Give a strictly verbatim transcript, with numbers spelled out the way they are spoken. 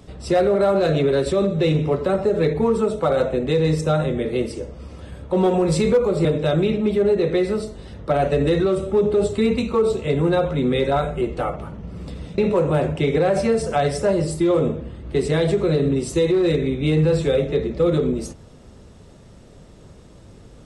Se ha logrado la liberación de importantes recursos para atender esta emergencia. Como municipio con cincuenta mil millones de pesos para atender los puntos críticos en una primera etapa. Informar que gracias a esta gestión que se ha hecho con el Ministerio de Vivienda, Ciudad y Territorio,